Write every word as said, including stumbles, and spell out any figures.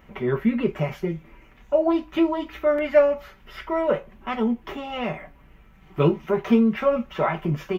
I don't care if you get tested. A week, two weeks for results. Screw it. I don't care. Vote for King Trump so I can stay